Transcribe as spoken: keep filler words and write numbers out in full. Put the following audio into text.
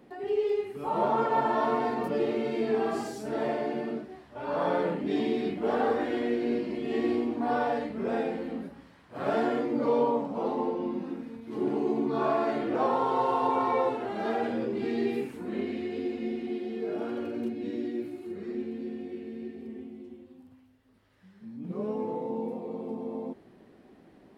Before I be slain, I'll be buried in my grave and go home to my Lord and be free, and be free. No.